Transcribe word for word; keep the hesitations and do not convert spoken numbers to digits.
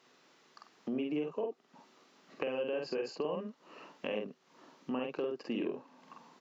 Mediacorp, Paradise Restaurant, and Michael Trio.